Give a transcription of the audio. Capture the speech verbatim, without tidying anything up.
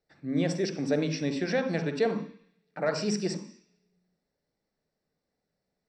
не слишком замеченный сюжет. Между тем, российские